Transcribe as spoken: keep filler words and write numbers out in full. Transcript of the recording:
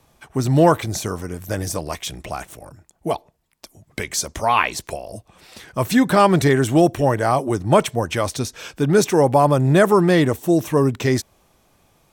was more conservative than his election platform. Well, big surprise, Paul. A few commentators will point out, with much more justice, that Mister Obama never made a full-throated case